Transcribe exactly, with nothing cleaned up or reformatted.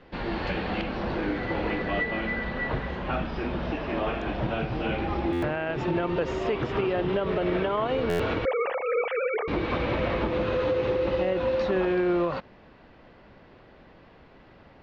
That's number sixty and number nine. Head to